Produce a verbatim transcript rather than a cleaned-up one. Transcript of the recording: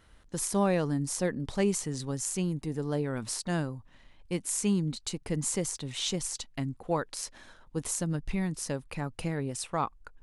The soil in certain places was seen through the layer of snow. It seemed to consist of schist and quartz, with some appearance of calcareous rock.